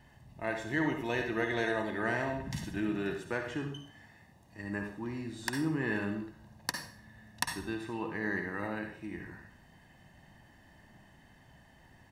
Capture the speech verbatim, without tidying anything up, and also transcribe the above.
All right, so here we've laid the regulator on the ground to do the inspection. And if we zoom in to this little area right here,